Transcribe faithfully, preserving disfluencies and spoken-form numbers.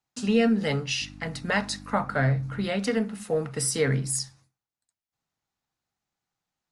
Liam Lynch and Matt Crocco created and performed the series.